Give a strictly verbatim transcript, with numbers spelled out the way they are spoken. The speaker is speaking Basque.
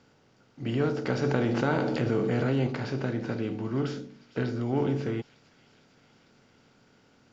Bihotz-kazetaritza edo erraien kazetaritzari buruz ez dugu hitz egingo.